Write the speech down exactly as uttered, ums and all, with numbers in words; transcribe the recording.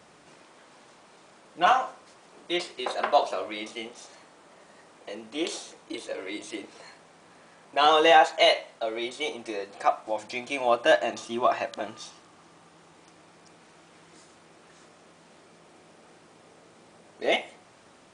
Now, this is a box of raisins, and this is a raisin. Now let us add a raisin into a cup of drinking water and see what happens. Okay?